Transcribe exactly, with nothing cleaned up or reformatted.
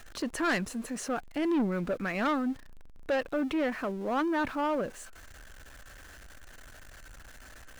such a time since I saw any room but my own. But, oh dear, how long that hall is!